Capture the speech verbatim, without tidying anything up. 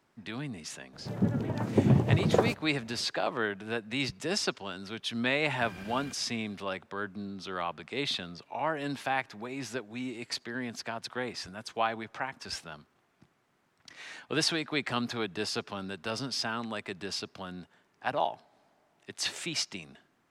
doing these things. And each week we have discovered that these disciplines, which may have once seemed like burdens or obligations, are in fact ways that we experience God's grace, and that's why we practice them. Well, this week we come to a discipline that doesn't sound like a discipline at all. It's feasting.